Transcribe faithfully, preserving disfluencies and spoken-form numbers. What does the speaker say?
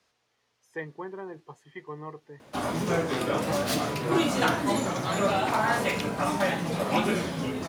Se encuentra en el Pacífico norte.